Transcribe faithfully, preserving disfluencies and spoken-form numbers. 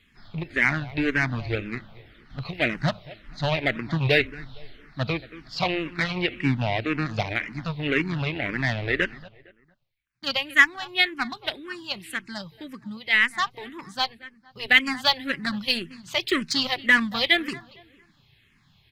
mức giá đưa ra bồi thường ấy, nó không phải là thấp so với mặt bằng chung đây, mà tôi xong cái nhiệm kỳ mỏ tôi, tôi giả lại chứ tôi không lấy như mấy mỏ cái này là lấy đất. Để đánh giá nguyên nhân và mức độ nguy hiểm sạt lở khu vực núi đá giáp bốn hộ dân, Ủy ban Nhân dân huyện Đồng Hỷ sẽ chủ trì hợp đồng với đơn vị